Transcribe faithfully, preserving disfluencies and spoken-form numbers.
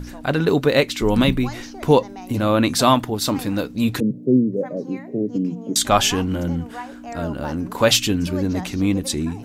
add a little bit extra, or maybe put, you know, an example of something that you can see that is causing discussion and, and, and questions within the community.